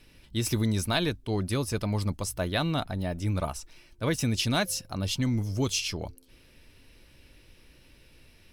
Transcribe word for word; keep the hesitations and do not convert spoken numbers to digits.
Если вы не знали, то делать это можно постоянно, а не один раз. Давайте начинать, а начнем мы вот с чего.